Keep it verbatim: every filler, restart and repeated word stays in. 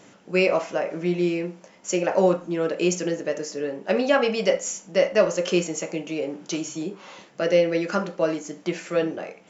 way of like really saying like, oh, you know, the A student is the better student. I mean, yeah, maybe that's that that was the case in secondary and J C, but then when you come to poly, it's a different like